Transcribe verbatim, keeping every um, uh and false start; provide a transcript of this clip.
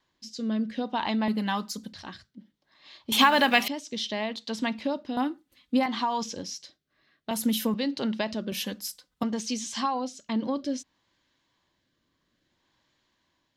zu meinem Körper einmal genau zu betrachten. Ich habe dabei festgestellt, dass mein Körper wie ein Haus ist, was mich vor Wind und Wetter beschützt. Und dass dieses Haus ein Ort ist,